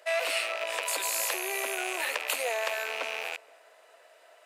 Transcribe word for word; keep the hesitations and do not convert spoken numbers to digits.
to see you again.